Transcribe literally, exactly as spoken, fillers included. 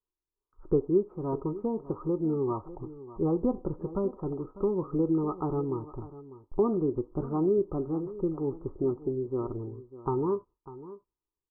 В пять вечера отлучается в хлебную лавку, и Альберт просыпается от густого хлебного аромата. Он любит ржаные поджаристые булки с мелкими зернами. Она, она